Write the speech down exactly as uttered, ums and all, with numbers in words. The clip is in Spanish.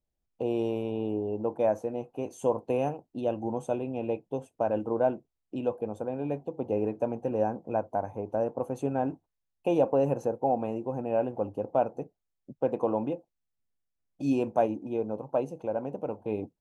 eh, lo que hacen es que sortean y algunos salen electos para el rural y los que no salen electos pues ya directamente le dan la tarjeta de profesional que ya puede ejercer como médico general en cualquier parte pues, de Colombia y en, paí- y en otros países claramente, pero que